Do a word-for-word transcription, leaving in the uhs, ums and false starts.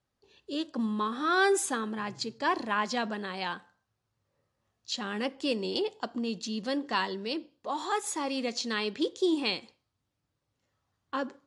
एक महान साम्राज्य का राजा बनाया। चाणक्य ने अपने जीवन काल में बहुत सारी रचनाएं भी की हैं। अब